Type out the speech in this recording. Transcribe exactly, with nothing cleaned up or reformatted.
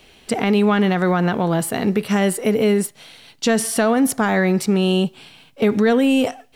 to anyone and everyone that will listen, because it is just so inspiring to me. It really